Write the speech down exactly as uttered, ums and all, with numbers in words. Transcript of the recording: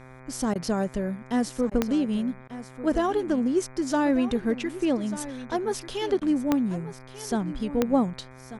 sighed Arthur. As for believing, without in the least desiring to hurt your feelings, I must candidly warn you, some people won't.